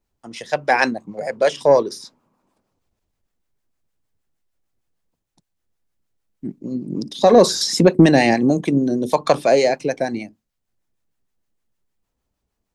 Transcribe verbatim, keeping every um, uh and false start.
أنا مش هخبي عنك، ما بحبهاش خالص. م- م- خلاص سيبك منها، يعني ممكن نفكر في أي أكلة تانية.